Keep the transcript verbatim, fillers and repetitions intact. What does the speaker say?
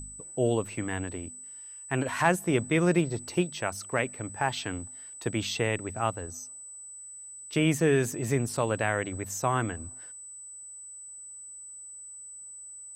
for all of humanity, and it has the ability to teach us great compassion to be shared with others. Jesus is in solidarity with Simon,